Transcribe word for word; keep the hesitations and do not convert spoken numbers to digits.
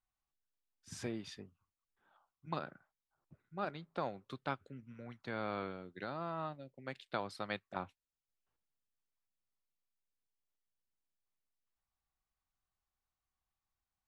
Sei, sei. Mano, mano, então, tu tá com muita grana? Como é que tá o orçamento? Tá?